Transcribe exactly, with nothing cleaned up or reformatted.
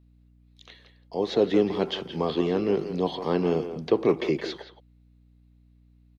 Außerdem hat Marianne noch eine Doppelkeksrolle.